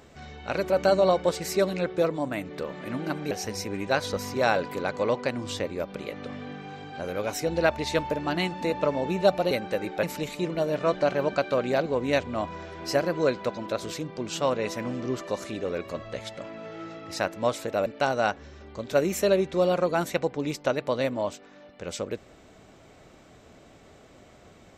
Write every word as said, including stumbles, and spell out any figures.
Ha retratado a la oposición en el peor momento, en un ambiente de sensibilidad social que la coloca en un serio aprieto. La derogación de la prisión permanente, promovida para infligir una derrota revocatoria al gobierno, se ha revuelto contra sus impulsores en un brusco giro del contexto. Esa atmósfera aventada contradice la habitual arrogancia populista de Podemos, pero sobre todo